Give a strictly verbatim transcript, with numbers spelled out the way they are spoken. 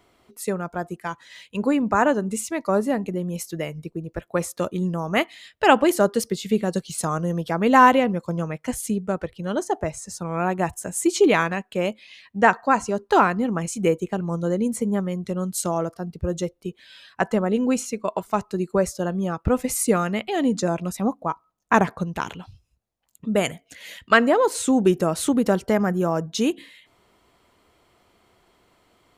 È una pratica in cui imparo tantissime cose anche dai miei studenti, quindi per questo il nome, però poi sotto è specificato chi sono. Io mi chiamo Ilaria, il mio cognome è Cassib, per chi non lo sapesse sono una ragazza siciliana che da quasi otto anni ormai si dedica al mondo dell'insegnamento e non solo, tanti progetti a tema linguistico, ho fatto di questo la mia professione e ogni giorno siamo qua a raccontarlo. Bene, ma andiamo subito, subito al tema di oggi.